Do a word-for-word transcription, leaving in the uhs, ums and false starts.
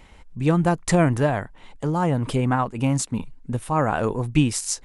Beyond that turn there, a lion came out against me, the pharaoh of beasts.